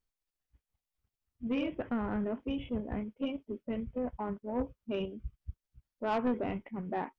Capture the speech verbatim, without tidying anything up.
These are unofficial and tend to center on role-playing rather than combat.